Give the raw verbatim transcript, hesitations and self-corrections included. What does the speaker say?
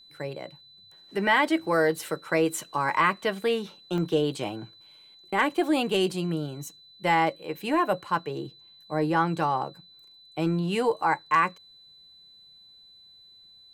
created. The magic words for crates are actively engaging. Actively engaging means that if you have a puppy or a young dog and you are actively